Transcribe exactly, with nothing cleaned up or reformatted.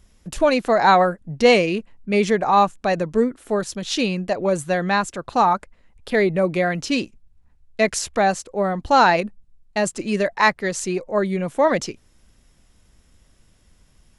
A twenty-four hour day, measured off by the brute force machine that was their master clock, carried no guarantee, expressed or implied, as to either accuracy or uniformity.